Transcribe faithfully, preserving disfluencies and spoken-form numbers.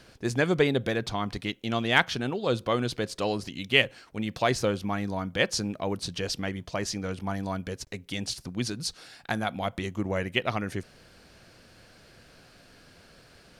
There's never been a better time to get in on the action and all those bonus bets dollars that you get when you place those money line bets. And I would suggest maybe placing those money line bets against the Wizards, and that might be a good way to get one hundred fifty.